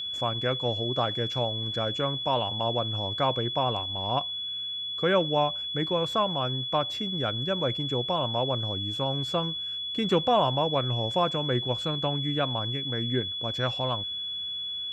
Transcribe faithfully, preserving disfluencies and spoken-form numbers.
犯嘅一個好大嘅錯誤就係將巴拿馬運河交俾巴拿馬。佢又話美國有三萬八千人因為建造巴拿馬運河而喪生，建造巴拿馬運河花咗美國相當於一萬億美元，或者可能